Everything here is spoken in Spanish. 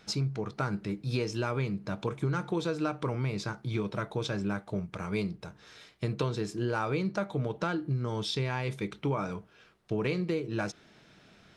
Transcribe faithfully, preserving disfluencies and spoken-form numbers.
importante y es la venta, porque una cosa es la promesa y otra cosa es la compraventa. Entonces, la venta como tal no se ha efectuado, por ende, las